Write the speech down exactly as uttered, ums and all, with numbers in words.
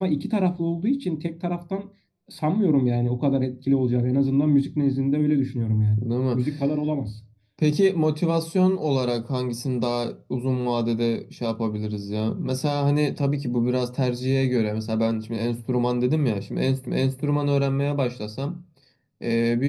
Ama iki taraflı olduğu için tek taraftan sanmıyorum yani o kadar etkili olacak. En azından müzik nezdinde öyle düşünüyorum yani. Değil mi? Müzik kadar olamaz. Peki motivasyon olarak hangisini daha uzun vadede şey yapabiliriz ya? Mesela hani tabii ki bu biraz tercihe göre. Mesela ben şimdi enstrüman dedim ya. Şimdi enstrüman, enstrüman öğrenmeye başlasam e, bir